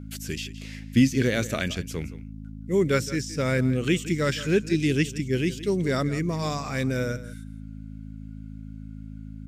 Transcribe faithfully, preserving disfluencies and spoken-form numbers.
Wie ist Ihre erste Einschätzung? Nun, das ist ein richtiger Schritt in die richtige Richtung. Wir haben immer eine